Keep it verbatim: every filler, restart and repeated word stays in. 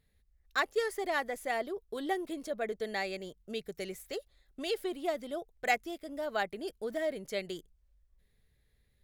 అత్యవసరాదశాలు ఉల్లంఘించబడుతున్నాయని మీకు తెలిస్తే, మీ ఫిర్యాదులో ప్రత్యేకంగా వాటిని ఉదహరించండి.